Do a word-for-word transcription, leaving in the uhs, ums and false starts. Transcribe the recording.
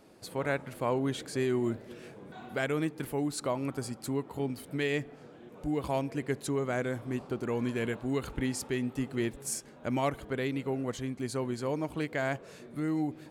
Was vorher der Fall war, wäre auch nicht davon ausgegangen, dass in Zukunft mehr Buchhandlungen zu wären. Mit oder ohne dieser Buchpreisbindung wird es eine Marktbereinigung wahrscheinlich sowieso noch ein bisschen geben, weil